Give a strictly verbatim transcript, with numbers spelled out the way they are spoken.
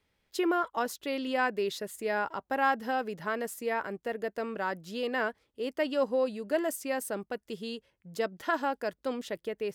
पश्चिम Australia देशस्य अपराध विधानस्य अन्तर्गतं राज्येन एतयोः युगलस्य सम्पत्तिः जब्धः कर्तुं शक्यते स्म।